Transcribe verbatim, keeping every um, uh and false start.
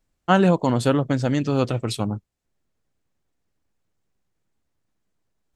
o conocer los pensamientos de otras personas.